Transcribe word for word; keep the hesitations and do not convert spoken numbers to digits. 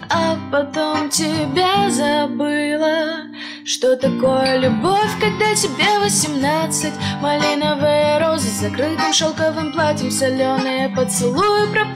а потом тебя забыла. Что такое любовь, когда тебе восемнадцать? Малиновые розы с закрытым шелковым платьем, соленые поцелуи.